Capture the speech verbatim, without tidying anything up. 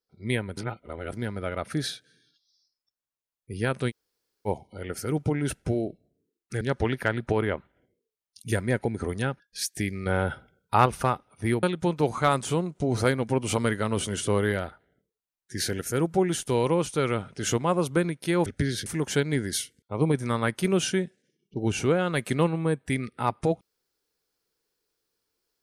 μία, μετα... μία μεταγραφής για τον Ελευθερούπολης, που είναι μια πολύ καλή πορεία για μία ακόμη χρονιά στην Α δύο. Λοιπόν, τον Χάντσον, που θα είναι ο πρώτος Αμερικανός στην ιστορία της Ελευθερούπολης, στο ρόστερ της ομάδας μπαίνει και ο επίσης Φιλοξενίδης. Να δούμε την ανακοίνωση του Γουσουέ. Ανακοινώνουμε την απόκτηση